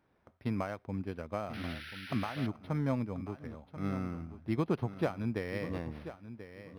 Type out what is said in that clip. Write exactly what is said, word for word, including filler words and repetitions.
잡힌 마약 범죄자가 음. 한 만 육천 명 정도 돼요. 음. 이것도 적지 않은데, 네. 적지 않은데